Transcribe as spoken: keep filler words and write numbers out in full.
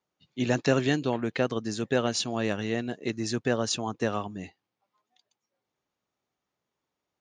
Il intervient dans le cadre des opérations aériennes et des opérations interarmées.